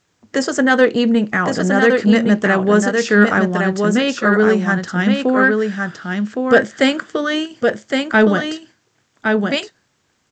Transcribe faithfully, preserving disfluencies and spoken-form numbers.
This was another evening out, this was another, another commitment that I wasn't sure I wanted to make or really had time for. Really had time for. But thankfully, but thankfully, I went. I went.